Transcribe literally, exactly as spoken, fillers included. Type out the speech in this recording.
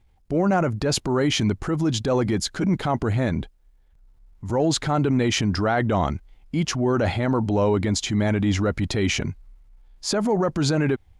Born out of desperation the privileged delegates couldn't comprehend. Vroll's condemnation dragged on, each word a hammer blow against humanity's reputation. Several representatives